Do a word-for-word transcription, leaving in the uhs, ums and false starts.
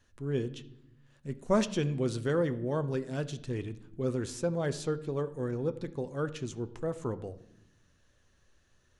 Bridge. A question was very warmly agitated whether semicircular or elliptical arches were preferable.